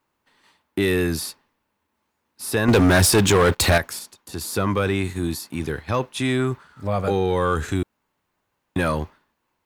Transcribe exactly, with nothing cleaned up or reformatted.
is send a message or a text to somebody who's either helped you Love it. or who, you know,